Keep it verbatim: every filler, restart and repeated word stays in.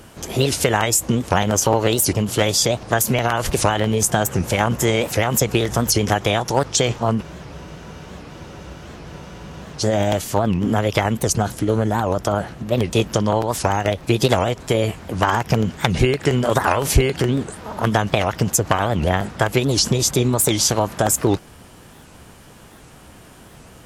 Hilfe leisten bei einer so riesigen Fläche. Was mir aufgefallen ist aus den Fernseh- Fernsehbildern sind halt Erdrutsche und äh, von Navigantes nach Blumenau oder wenn ich dort noch fahre, wie die Leute wagen, an Hügeln oder auf Hügeln und an Bergen zu bauen. Ja. Da bin ich nicht immer sicher, ob das gut